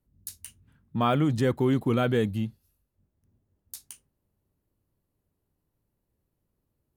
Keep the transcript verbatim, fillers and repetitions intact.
Màálù jẹ koríko lábẹ́ igi.